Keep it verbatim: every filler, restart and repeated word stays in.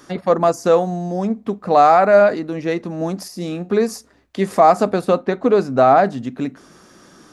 informação muito clara e de um jeito muito simples que faça a pessoa ter curiosidade de clicar